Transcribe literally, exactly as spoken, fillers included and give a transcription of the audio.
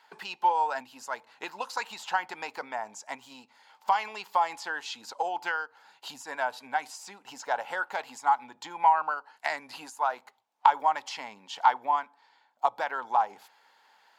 people, and he's like, it looks like he's trying to make amends, and he finally finds her. She's older. He's in a nice suit. He's got a haircut. He's not in the Doom armor, and he's like, I want to change. I want a better life.